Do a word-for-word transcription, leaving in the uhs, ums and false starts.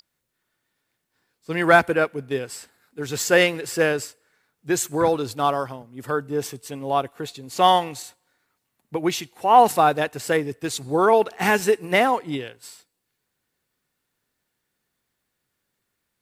So let me wrap it up with this. There's a saying that says, this world is not our home. You've heard this. It's in a lot of Christian songs. But we should qualify that to say that this world as it now is